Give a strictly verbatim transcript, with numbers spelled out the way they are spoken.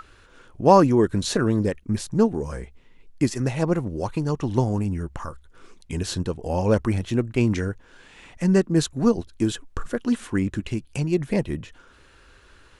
While you are considering that Miss Milroy is in the habit of walking out alone in your park, innocent of all apprehension of danger, and that Miss Gwilt is perfectly free to take any advantage